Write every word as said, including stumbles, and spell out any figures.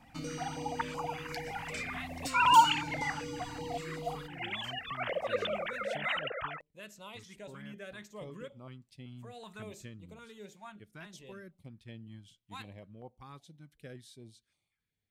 That's nice because we need that extra grip. For all of those, continues. You can only use one If that engine. spread continues, you're going to have more positive cases